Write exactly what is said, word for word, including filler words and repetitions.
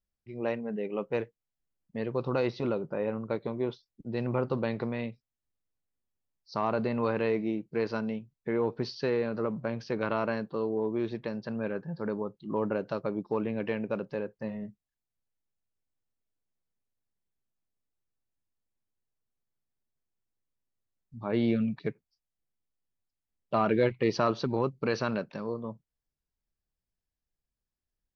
Line में देख लो फिर। मेरे को थोड़ा इश्यू लगता है यार उनका, क्योंकि उस दिन भर तो बैंक में सारा दिन वह रहेगी परेशानी। फिर ऑफिस से मतलब बैंक से घर आ रहे हैं तो वो भी उसी टेंशन में रहते हैं, थोड़े बहुत लोड रहता है, कभी कॉलिंग अटेंड करते रहते हैं। भाई उनके टारगेट के हिसाब से बहुत परेशान रहते हैं वो तो।